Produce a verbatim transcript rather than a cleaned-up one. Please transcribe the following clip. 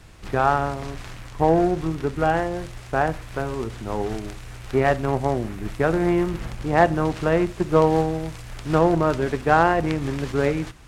Child, cold blew the blast, fast fell the snow. He had no home to shelter him, he had no place to go, no mother to guide him in the great